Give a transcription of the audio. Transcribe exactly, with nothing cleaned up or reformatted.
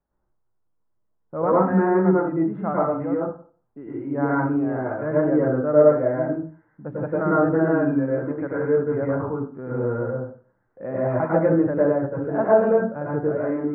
طبعا احنا يعني ما بنديش عربيات يعني غالية للدرجة يعني، بس احنا عندنا الميديكال ريب بياخد حاجة من الثلاثة، في الأغلب هتبقى يعني